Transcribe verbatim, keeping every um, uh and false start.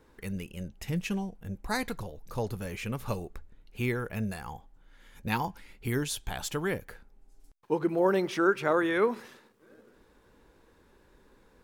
in the intentional and practical cultivation of hope here and now. Now, here's Pastor Rick. Well, good morning, church. How are you?